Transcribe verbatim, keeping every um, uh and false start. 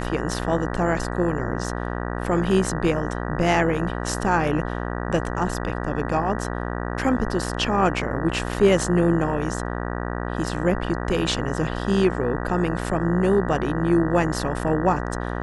Corinthians for the Tarasconers, from his build, bearing, style, that aspect of a god, trumpeter's charger which fears no noise, his reputation as a hero coming from nobody knew whence or for what,